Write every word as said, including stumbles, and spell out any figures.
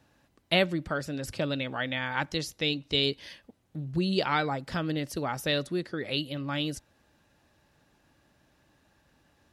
every person is killing it right now. I just think that we are like coming into ourselves. We're creating lanes.